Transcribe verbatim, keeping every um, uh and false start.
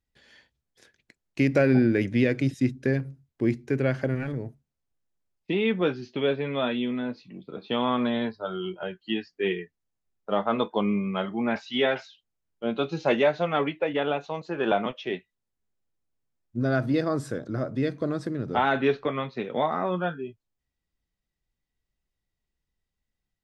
¿Qué tal el día que hiciste? ¿Pudiste trabajar en algo? Sí, pues estuve haciendo ahí unas ilustraciones, al- aquí este, trabajando con algunas I As. Pero entonces allá son ahorita ya las once de la noche. No, a las diez once, las diez con once minutos. Ah, diez con once. ¡Wow! Órale.